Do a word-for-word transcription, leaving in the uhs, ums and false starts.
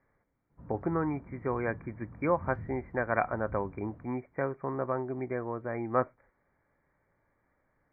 僕の日常や気づきを発信しながらあなたを元気にしちゃう、そんな番組でございます。